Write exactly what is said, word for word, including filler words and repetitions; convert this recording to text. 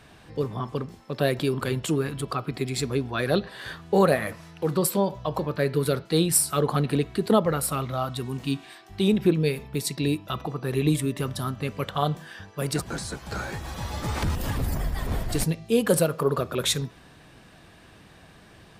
और वहाँ पर पता है कि उनका इंटरव्यू है जो काफ़ी तेज़ी से भाई वायरल हो रहा है। और दोस्तों आपको पता है दो हज़ार तेईस शाहरुख खान के लिए कितना बड़ा साल रहा जब उनकी तीन फिल्में बेसिकली आपको पता है रिलीज हुई थी। आप जानते हैं पठान भाई जिस कर सकता है जिसने एक हज़ार करोड़ का कलेक्शन